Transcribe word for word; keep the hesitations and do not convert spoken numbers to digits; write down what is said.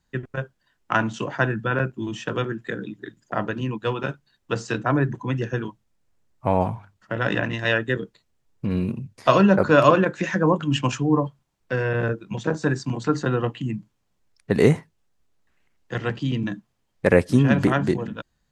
كده عن سوء حال البلد والشباب الك- التعبانين والجو ده، بس اتعملت بكوميديا حلوه. اه. فلا يعني هيعجبك. مم. اقول لك طب اقول لك في حاجه برضو مش مشهوره. آه، مسلسل اسمه مسلسل الركين. الايه؟ الركين. مش الراكين ب... عارف عارفه ب... ولا لا.